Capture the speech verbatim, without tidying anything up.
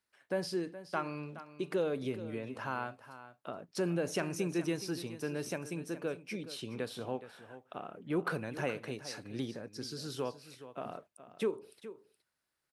但是当一个演员他呃真的相信这件事情，真的相信这个剧情的时候，呃，有可能他也可以成立的，只是是说呃就就。